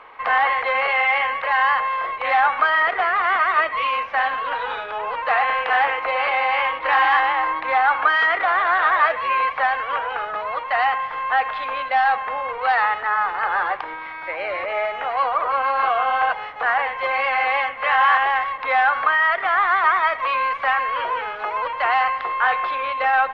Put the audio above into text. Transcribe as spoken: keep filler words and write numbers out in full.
అఖిల భువనాది సేనో అజేంద్ర యమరాది సన్నుత అఖిల